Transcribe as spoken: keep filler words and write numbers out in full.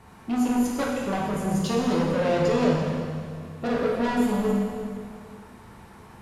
Using script blockers is generally a good idea, but it requires a